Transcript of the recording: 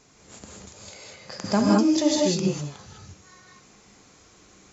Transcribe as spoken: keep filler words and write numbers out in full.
когда мой день рождения?